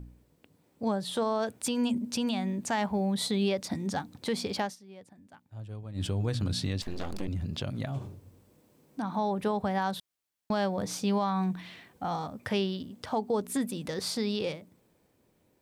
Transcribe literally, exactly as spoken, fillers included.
我说今年今年在乎事业成长，就写下事业成长，然后就问你说为什么事业成长对你很重要，然后我就回答说，因为我希望呃可以透过自己的事业